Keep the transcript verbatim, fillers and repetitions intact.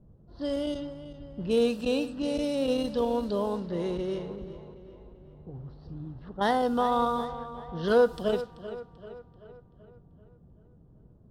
Gay, gay, gay, don, don, dé. Aussi vraiment, je préfère.